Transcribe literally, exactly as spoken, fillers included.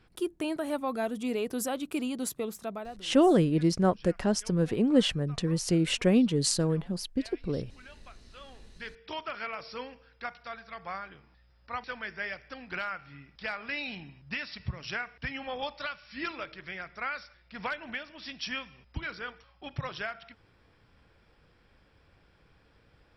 que tenta revogar os direitos adquiridos pelos trabalhadores. Surely it is not the custom of Englishmen to receive strangers so inhospitably. De toda a relação capital e trabalho. Para ter uma ideia tão grave que além desse projeto tem uma outra fila que vem atrás que vai no mesmo sentido. Por exemplo, o projeto que